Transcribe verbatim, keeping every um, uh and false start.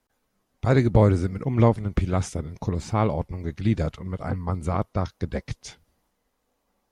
Beide Gebäude sind mit umlaufenden Pilastern in Kolossalordnung gegliedert und mit einem Mansarddach gedeckt.